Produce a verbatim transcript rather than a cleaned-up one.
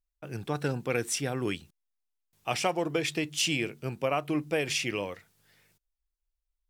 în toată împărăția lui. Așa vorbește Cir, împăratul perșilor.